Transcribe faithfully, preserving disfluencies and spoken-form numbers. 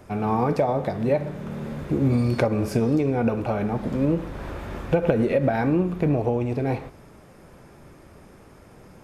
Nó cho cảm giác cầm sướng nhưng đồng thời nó cũng rất là dễ bám cái mồ hôi như thế này.